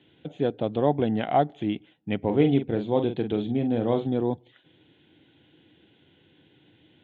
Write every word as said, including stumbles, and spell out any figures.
та дроблення акцій не повинні призводити до зміни розміру